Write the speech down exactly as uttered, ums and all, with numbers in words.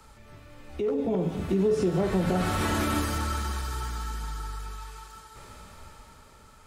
Eu conto e você vai contar?